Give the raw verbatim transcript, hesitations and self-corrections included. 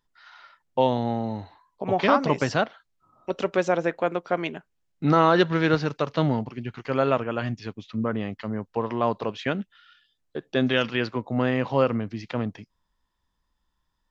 ¿O, o como qué? ¿O James, tropezar? o tropezarse cuando camina. No, yo prefiero ser tartamudo porque yo creo que a la larga la gente se acostumbraría. En cambio, por la otra opción, eh, tendría el riesgo como de joderme físicamente.